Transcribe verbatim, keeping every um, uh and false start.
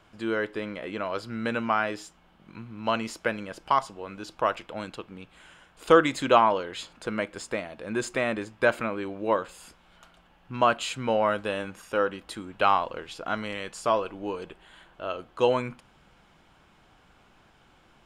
do everything, you know, as minimized money spending as possible. And this project only took me thirty-two dollars to make the stand, and this stand is definitely worth much more than thirty-two dollars. I mean, it's solid wood. Uh, going